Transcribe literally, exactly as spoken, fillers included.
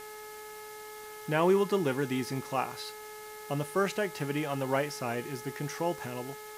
Now we will deliver these in class. On the first activity on the right side is the control panel